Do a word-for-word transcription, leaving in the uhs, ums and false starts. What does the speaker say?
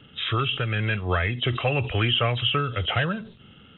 First Amendment right to call a police officer a tyrant?